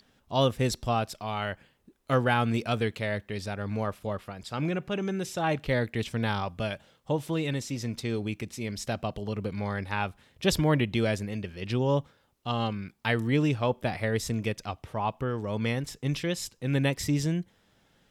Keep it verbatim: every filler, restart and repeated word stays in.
all of his plots are around the other characters that are more forefront. So I'm going to put him in the side characters for now, but hopefully in a season two, we could see him step up a little bit more and have just more to do as an individual. Um, I really hope that Harrison gets a proper romance interest in the next season.